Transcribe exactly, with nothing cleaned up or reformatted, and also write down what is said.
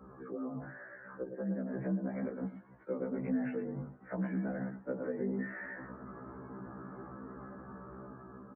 as well. But setting up defense mechanisms so that we can actually function better. That's a